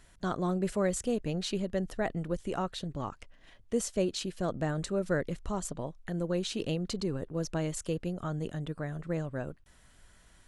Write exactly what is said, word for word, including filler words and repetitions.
Not long before escaping, she had been threatened with the auction block. This fate she felt bound to avert if possible, and the way she aimed to do it was by escaping on the Underground Railroad.